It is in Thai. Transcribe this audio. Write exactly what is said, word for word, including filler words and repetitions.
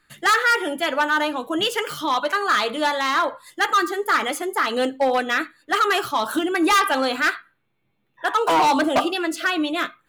แล้ว ห้าถึงเจ็ด วันอะไรของคุณนี่ฉันขอไปตั้งหลายเดือนแล้วแล้วตอนฉันจ่ายนะฉันจ่ายเงินโอนนะแล้วทำไมขอคืนนี่มันยากจังเลยฮะแล้วต้องขอมาถึงที่นี่มันใช่ไหมเนี่ย